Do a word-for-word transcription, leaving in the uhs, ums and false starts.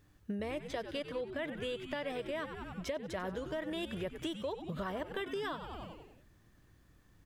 मैं चकित होकर देखता रह गया जब जादूगर ने एक व्यक्ति को गायब कर दिया।